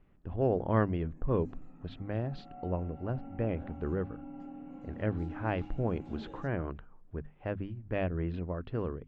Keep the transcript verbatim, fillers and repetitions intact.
The whole army of Pope was massed along the left bank of the river, and every high point was crowned with heavy batteries of artillery.